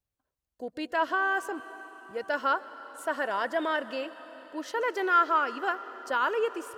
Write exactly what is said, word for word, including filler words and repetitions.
कुपितः आसम् यतः सः राजमार्गे कुशलजनाः इव चालयति स्म।